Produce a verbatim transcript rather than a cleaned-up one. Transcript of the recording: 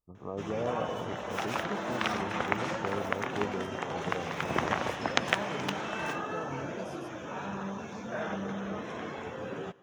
Mas é, é bem interessante, né? Bem bacana, né? Todo aí, tá. É, eu vejo muita, muita